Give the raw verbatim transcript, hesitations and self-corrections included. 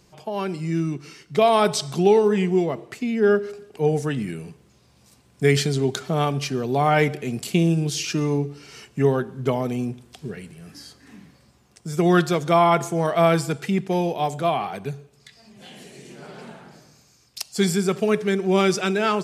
upon you. God's glory will appear over you. Nations will come to your light, and kings to your dawning radiance. This is the words of God for us, the people of God. Since his appointment was announced,